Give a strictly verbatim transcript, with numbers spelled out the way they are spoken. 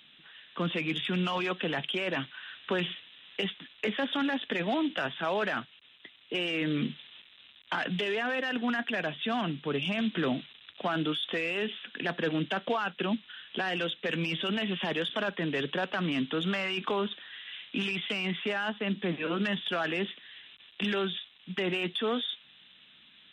conseguirse un novio que la quiera. Pues es, esas son las preguntas. Ahora, eh, debe haber alguna aclaración. Por ejemplo, cuando ustedes, la pregunta cuatro, la de los permisos necesarios para atender tratamientos médicos y licencias en periodos menstruales, los derechos